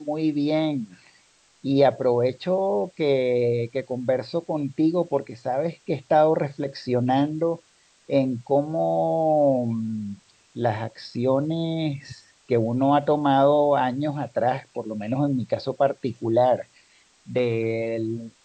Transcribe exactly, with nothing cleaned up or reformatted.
Muy bien. Y aprovecho que, que converso contigo porque sabes que he estado reflexionando en cómo mm, las acciones que uno ha tomado años atrás, por lo menos en mi caso particular, del